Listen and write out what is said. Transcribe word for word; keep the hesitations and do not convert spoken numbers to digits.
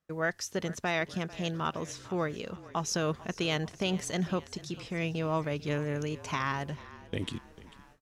works that inspire campaign models for you. Also, at the end, thanks and hope to keep hearing you all regularly, Tad. Thank you.